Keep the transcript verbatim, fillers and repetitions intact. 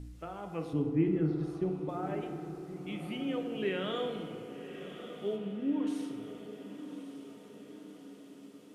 Dava as ovelhas de seu pai, e vinha um leão ou um urso